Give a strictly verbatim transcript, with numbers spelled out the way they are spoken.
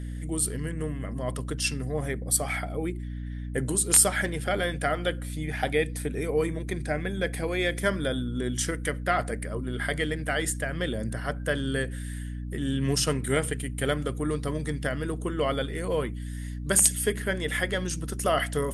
جزء منه ما اعتقدش ان هو هيبقى صح قوي. الجزء الصح ان فعلا انت عندك في حاجات في الاي اي ممكن تعمل لك هوية كاملة للشركة بتاعتك او للحاجة اللي انت عايز تعملها. انت حتى الموشن جرافيك الكلام ده كله انت ممكن تعمله كله على الاي اي، بس الفكرة ان الحاجة مش بتطلع احترافية